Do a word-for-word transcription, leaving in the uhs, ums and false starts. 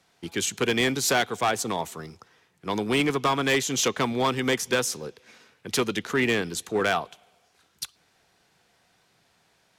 because you put an end to sacrifice and offering. And on the wing of abomination shall come one who makes desolate, until the decreed end is poured out.